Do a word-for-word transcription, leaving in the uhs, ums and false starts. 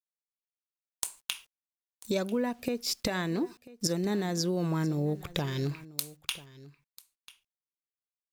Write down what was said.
Yagula keeki ttaano zonna n'aziwa omwana ow'okutaano.